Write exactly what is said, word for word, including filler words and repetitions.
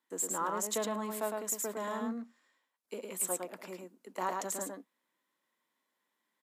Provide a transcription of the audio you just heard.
is not as generally focused for them, it's like, okay, that doesn't